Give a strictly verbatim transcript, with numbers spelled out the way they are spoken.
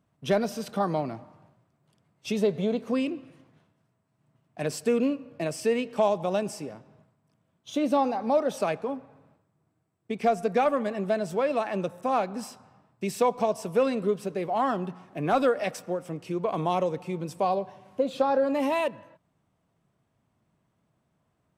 Genesis Carmona. She's a beauty queen and a student in a city called Valencia. She's on that motorcycle because the government in Venezuela and the thugs, these so-called civilian groups that they've armed, another export from Cuba, a model the Cubans follow, they shot her in the head.